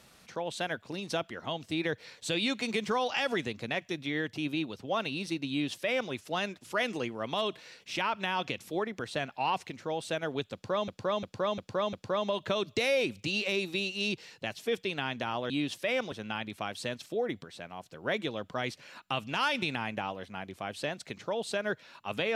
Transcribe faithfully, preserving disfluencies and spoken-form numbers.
Control Center cleans up your home theater so you can control everything connected to your T V with one easy-to-use, family-friendly remote. Shop now. Get forty percent off Control Center with the promo, promo, promo, promo, promo code DAVE, D A V E. That's fifty-nine dollars. Use families and ninety-five cents, forty percent off the regular price of ninety-nine dollars and ninety-five cents. Control Center available.